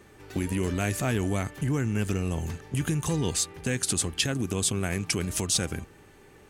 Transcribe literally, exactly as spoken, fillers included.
With your Life Iowa, you are never alone. You can call us, text us, or chat with us online twenty-four seven.